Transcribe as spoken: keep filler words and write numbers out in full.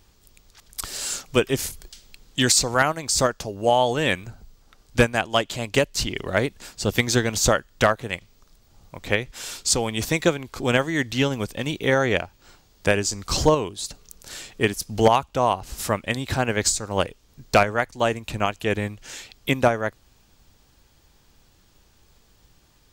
But if your surroundings start to wall in, then that light can't get to you, right? So things are going to start darkening. Okay? So when you think of, whenever you're dealing with any area that is enclosed, it's blocked off from any kind of external light. Direct lighting cannot get in, indirect